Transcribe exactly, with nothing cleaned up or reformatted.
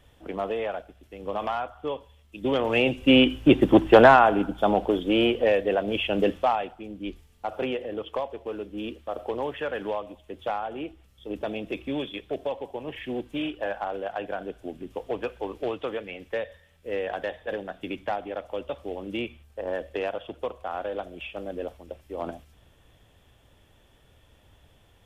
primavera che si tengono a marzo, i due momenti istituzionali, diciamo così, eh, della mission del F A I, quindi aprire, eh, lo scopo è quello di far conoscere luoghi speciali, solitamente chiusi o poco conosciuti eh, al, al grande pubblico, Ov- oltre ovviamente eh, ad essere un'attività di raccolta fondi eh, per supportare la mission della Fondazione.